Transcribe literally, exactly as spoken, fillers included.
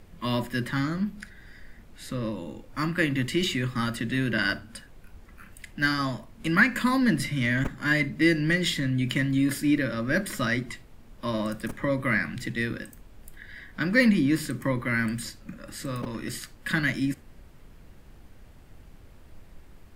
of the time. So I'm going to teach you how to do that. Now, in my comments here, I did mention you can use either a website or the program to do it. I'm going to use the programs, so it's kind of easy.